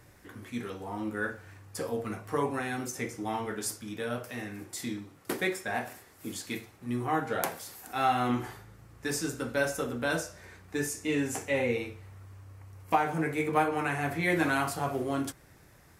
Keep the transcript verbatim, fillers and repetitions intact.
computer longer to open up programs, takes longer to speed up, and to fix that, you just get new hard drives. Um, this is the best of the best. This is a five hundred gigabyte one I have here, then I also have a one